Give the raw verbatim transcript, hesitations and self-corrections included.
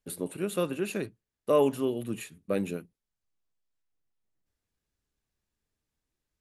oturuyor, sadece şey daha ucuz olduğu için bence.